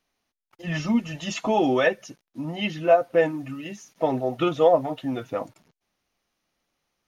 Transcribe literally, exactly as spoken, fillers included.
Il joue du disco au Het Nijlpaardenhuis pendant deux ans avant qu'il ne ferme.